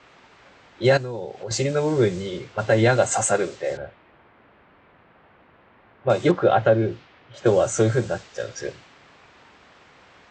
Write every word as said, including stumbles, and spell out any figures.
矢のお尻の部分にまた矢が刺さるみたいな。まあよく当たる人はそういう風になっちゃうんですよ。